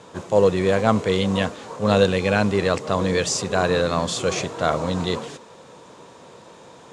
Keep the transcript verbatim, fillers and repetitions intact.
Il polo di Via Campegna, una delle grandi realtà universitarie della nostra città, quindi